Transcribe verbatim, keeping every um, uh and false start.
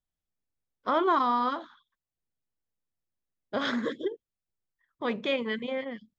อ๋อเหรอโหยเก่งนะเนี่ย